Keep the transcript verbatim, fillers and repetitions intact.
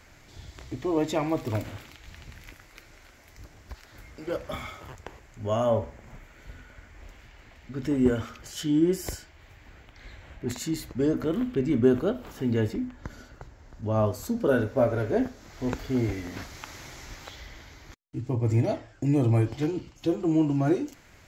இப்போ வச்சு அமர்த்துறோம். வாவ், தெரியா சீஸ் சீஸ் பேக்கர், பெரிய பேக்கர் செஞ்சாச்சு. வாவ், சூப்பராக இருக்குது பார்க்குறக்கு. ஓகே, இப்போ பார்த்தீங்கன்னா இன்னொரு மாதிரி ரெண்டு ரெண்டு மூன்று மாதிரி